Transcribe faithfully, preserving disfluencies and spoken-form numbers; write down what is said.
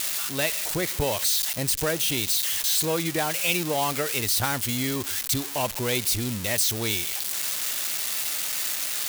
Let QuickBooks and spreadsheets slow you down any longer. It is time for you to upgrade to NetSuite.